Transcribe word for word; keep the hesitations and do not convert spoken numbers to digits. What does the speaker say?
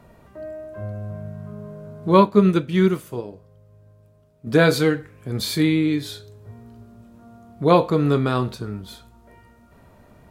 Welcome the beautiful desert and seas. Welcome the mountains.